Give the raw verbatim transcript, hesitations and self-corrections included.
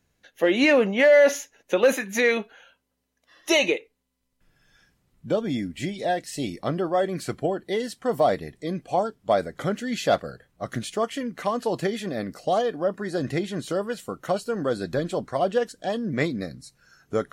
for you and yours to listen to. Dig it. W G X C underwriting support is provided in part by The Country Shepherd, a construction consultation and client representation service for custom residential projects and maintenance. The